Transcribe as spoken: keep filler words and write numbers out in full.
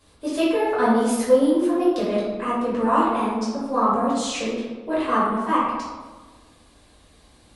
The figure of Undie swinging from the gibbet at the broad end of Lombard Street would have an effect.